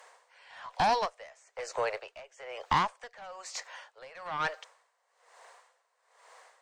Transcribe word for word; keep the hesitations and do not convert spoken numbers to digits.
All of this is going to be exiting off the coast later on